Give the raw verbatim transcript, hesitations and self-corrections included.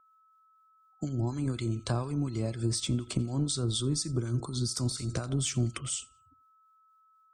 Um homem oriental e mulher vestindo quimonos azuis e brancos estão sentados juntos.